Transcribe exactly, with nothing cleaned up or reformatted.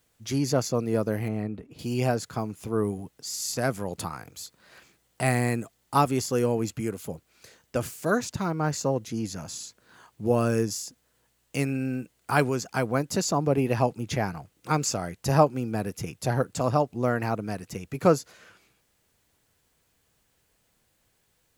Jesus, on the other hand, he has come through several times and obviously always beautiful. The first time I saw Jesus was in I was I went to somebody to help me channel. I'm sorry, to help me meditate, to her, to help learn how to meditate, because